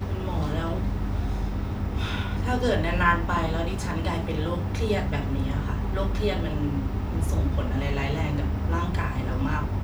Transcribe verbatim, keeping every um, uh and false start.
คุณหมอแล้วถ้าเกิดนานๆไปแล้วดิฉันกลายเป็นโรคเครียดแบบนี้ค่ะโรคเครียดมันส่งผลอะไรร้ายแรงกับร่างกายเรามาก